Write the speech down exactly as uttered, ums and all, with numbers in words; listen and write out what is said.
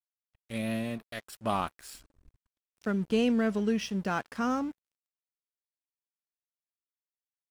and Xbox. From Game Revolution dot com,